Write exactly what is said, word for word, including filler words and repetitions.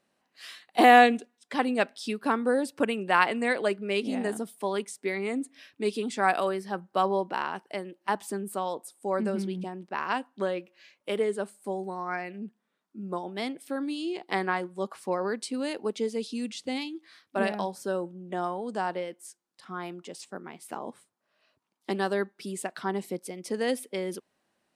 And cutting up cucumbers, putting that in there, like making yeah. this a full experience, making sure I always have bubble bath and Epsom salts for mm-hmm. those weekend baths. Like it is a full-on moment for me, and I look forward to it, which is a huge thing. But yeah. I also know that it's time just for myself. Another piece that kind of fits into this is